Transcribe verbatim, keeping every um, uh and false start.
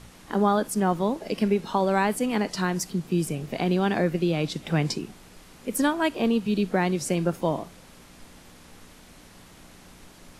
And while it's novel, it can be polarizing and at times confusing for anyone over the age of twenty. It's not like any beauty brand you've seen before.